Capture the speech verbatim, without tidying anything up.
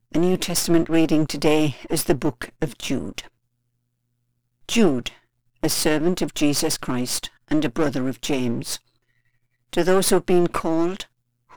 The New Testament reading today is the book of Jude. Jude, a servant of Jesus Christ and a brother of James, to those who have been called,